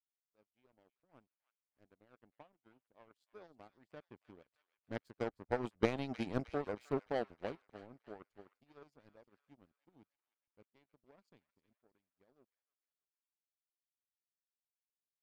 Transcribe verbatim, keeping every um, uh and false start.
of G M O corn, and American farm groups are still not receptive to it. Mexico proposed banning the import of so-called white corn for tortillas and other human foods, but gave the blessing to importing yellow corn.